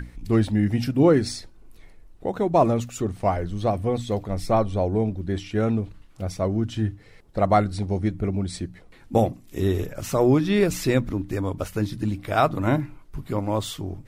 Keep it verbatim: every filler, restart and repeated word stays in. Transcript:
dois mil e vinte e dois, qual que é o balanço que o senhor faz? Os avanços alcançados ao longo deste ano na saúde, o trabalho desenvolvido pelo município? Bom, eh, a saúde é sempre um tema bastante delicado, né? Porque é o nosso